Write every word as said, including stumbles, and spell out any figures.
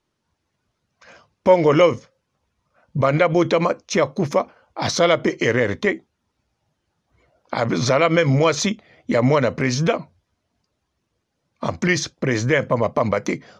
Pongo Love banda botama tia kufa asala pe erreur te azala même mwasi ya mwana président en plus président pamba pamba te